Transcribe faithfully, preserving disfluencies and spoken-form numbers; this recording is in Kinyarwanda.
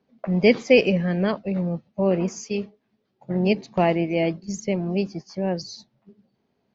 ndetse ihana uyu mupolisi ku myitwarire yagize muri iki kibazo